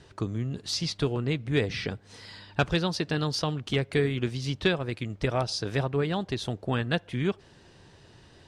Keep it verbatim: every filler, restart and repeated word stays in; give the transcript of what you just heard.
commune Sisteronnet-Buèche. À présent, c'est un ensemble qui accueille le visiteur avec une terrasse verdoyante et son coin nature.